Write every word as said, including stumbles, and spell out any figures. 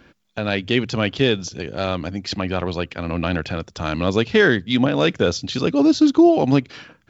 and I gave it to my kids. Um, I think my daughter was like, I don't know, nine or ten at the time. And I was like, here, you might like this. And she's like, oh, this is cool. I'm like,